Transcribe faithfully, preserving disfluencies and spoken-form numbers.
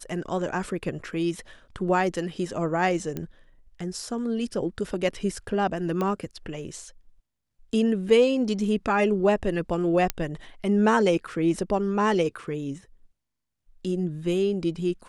and other African trees to widen his horizon, and some little to forget his club and the marketplace. In vain did he pile weapon upon weapon, and malacries upon malacries. In vain did he